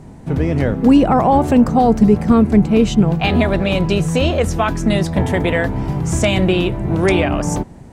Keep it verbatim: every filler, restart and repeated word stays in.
for being here. We are often called to be confrontational. And here with me in D C is Fox News contributor Sandy Rios.